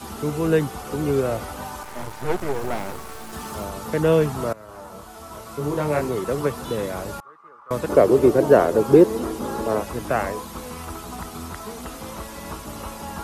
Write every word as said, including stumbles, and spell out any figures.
Chu Vô Linh cũng như là giới thiệu lại uh, cái nơi mà tôi cũng đang an nghỉ Đông Vịnh để uh, giới thiệu cho tất cả quý vị khán giả được biết uh, hiện tại